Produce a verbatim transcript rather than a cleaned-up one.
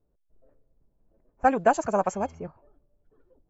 Салют, Даша сказала посылать всех.